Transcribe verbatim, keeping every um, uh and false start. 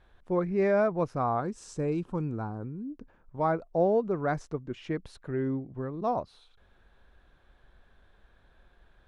For here was I safe on land, while all the rest of the ship's crew were lost.